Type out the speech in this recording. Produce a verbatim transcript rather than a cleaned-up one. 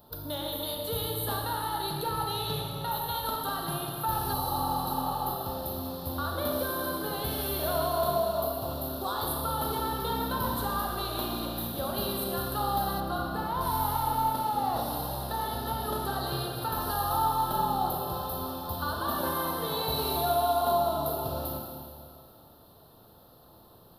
Nei disaveri cari, benvenuto all'inferno. Amico mio, puoi spogliarmi e baciarmi, io rischio ancora con te. Benvenuto all'inferno, amore mio.